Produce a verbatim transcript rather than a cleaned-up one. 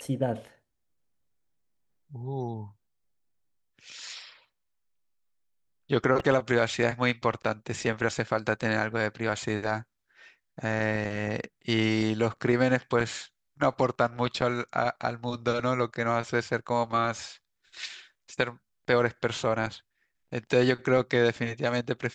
Ciudad. Uh, yo creo que la privacidad es muy importante. Siempre hace falta tener algo de privacidad. Eh, y los crímenes, pues, no aportan mucho al, a- al mundo, ¿no? Lo que nos hace ser como más, ser peores personas. Entonces yo creo que definitivamente